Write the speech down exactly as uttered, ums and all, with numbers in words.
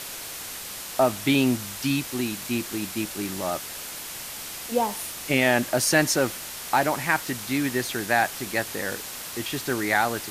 of being deeply, deeply, deeply loved. Yes. And a sense of, I don't have to do this or that to get there. It's just a reality.